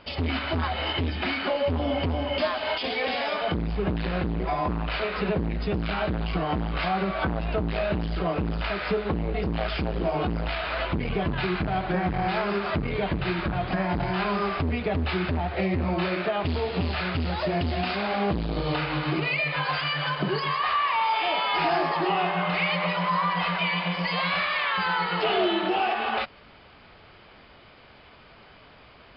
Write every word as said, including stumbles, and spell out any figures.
To the beaches, I'm strong. All across the west front, actually special long. We got three five pounds, we got three five pounds, we got three five eight oh eight, our boom boom in the town. We don't wanna play. If you wanna get down, do what?